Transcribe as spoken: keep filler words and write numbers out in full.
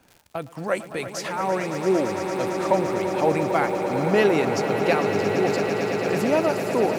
A great big towering wall of concrete holding back millions of gallons of water. But have you ever thought